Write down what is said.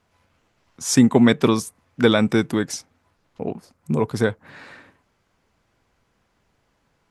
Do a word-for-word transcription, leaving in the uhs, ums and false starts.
cinco metros delante de tu ex. O no lo que sea.